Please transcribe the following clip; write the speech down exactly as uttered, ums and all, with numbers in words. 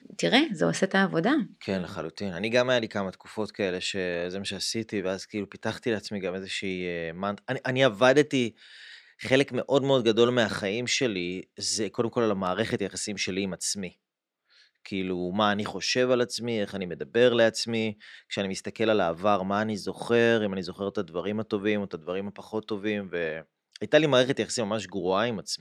תראה, זה עושה את העבודה. כן, לחלוטין. אני גם היה לי כמה תקופות כאלה שזה מה שעשיתי, ואז כאילו פיתחתי לעצמי גם איזושהי מנט... אני, אני עבדתי, חלק מאוד מאוד גדול מהחיים שלי, זה קודם כל על המערכת היחסים שלי עם עצמי. כאילו, מה אני חושב על עצמי, איך אני מדבר לעצמי, כשאני מסתכל על העבר, מה אני זוכר, אם אני זוכר את הדברים הטובים, או את הדברים הפחות טובים, והייתה לי מערכת יחסים ממש גרועה עם עצמי.